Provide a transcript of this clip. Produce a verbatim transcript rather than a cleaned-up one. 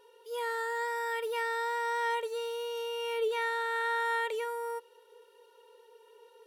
यार यार ये यार यो